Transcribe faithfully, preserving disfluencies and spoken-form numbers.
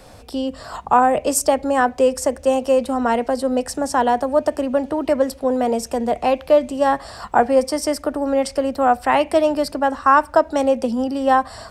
की। और इस स्टेप में आप देख सकते हैं कि जो हमारे पास जो मिक्स मसाला था वो तकरीबन टू टेबलस्पून मैंने इसके अंदर ऐड कर दिया और फिर अच्छे से इसको टू मिनट्स के लिए थोड़ा फ्राई करेंगे। उसके बाद हाफ कप मैंने दही लिया,